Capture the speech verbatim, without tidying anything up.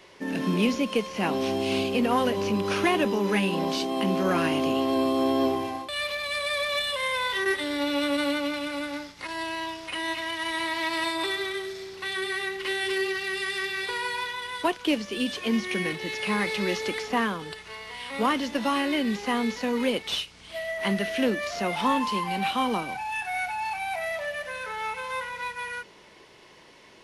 of music itself in all its incredible range and variety. What gives each instrument its characteristic sound? Why does the violin sound so rich and the flute so haunting and hollow?